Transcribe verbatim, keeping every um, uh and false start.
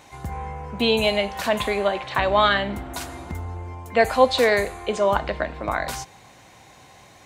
Being in a country like Taiwan, their culture is a lot different from ours.